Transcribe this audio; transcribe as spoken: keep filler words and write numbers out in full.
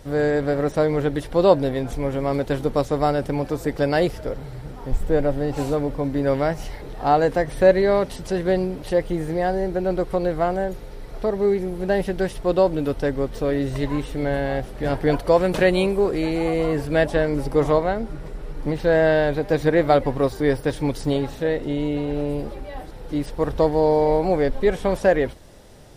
We Wrocławiu może być podobne, więc może mamy też dopasowane te motocykle na ich tor. Więc teraz będziecie znowu kombinować. Ale tak serio, czy coś będzie, czy jakieś zmiany będą dokonywane? Tor był, wydaje mi się, dość podobny do tego, co jeździliśmy na piątkowym treningu i z meczem z Gorzowem. Myślę, że też rywal po prostu jest też mocniejszy i, i sportowo, mówię, pierwszą serię.